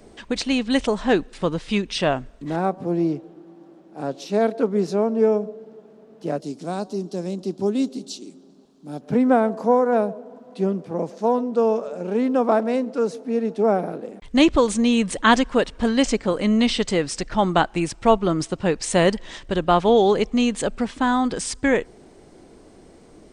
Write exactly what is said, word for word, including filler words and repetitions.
which leave little hope for the future. Napoli ha certo bisogno di adeguati interventi politici, ma prima ancora di un profondo rinnovamento spirituale. Naples needs adequate political initiatives to combat these problems, the Pope said, but above all, it needs a profound spirit